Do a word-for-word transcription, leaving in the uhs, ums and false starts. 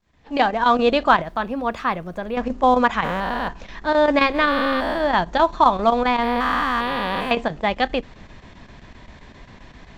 เดี๋ยวเดี๋ยวเอางี้ดีกว่าเดี๋ยวตอนที่โมดถ่ายเดี๋ยวโมดจะเรียกพี่โป้มาถ่ายเออแนะนำแบบเจ้าของโรงแรมใครสนใจก็ติด